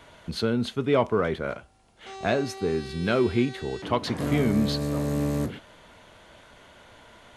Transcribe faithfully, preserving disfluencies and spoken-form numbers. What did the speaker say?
concerns for the operator, as there's no heat or toxic fumes.